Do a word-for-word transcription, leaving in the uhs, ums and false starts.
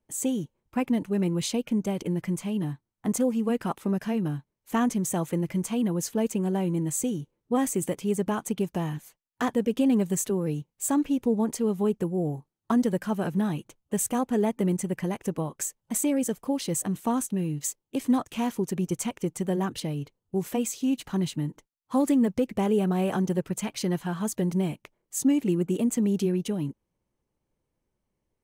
C. Pregnant women were shaken dead in the container, until he woke up from a coma, found himself in the container, was floating alone in the sea. Worse is that he is about to give birth. At the beginning of the story, some people want to avoid the war. Under the cover of night, the scalper led them into the collector box. A series of cautious and fast moves, if not careful to be detected to the lampshade, will face huge punishment. Holding the big belly M I A under the protection of her husband Nick, smoothly with the intermediary joint.